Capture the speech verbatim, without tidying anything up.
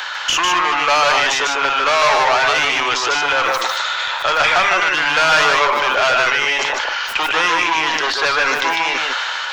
رسول الله صلى الله عليه wasallam. Alhamdulillah Rabbil Alameen. Today is the seventeenth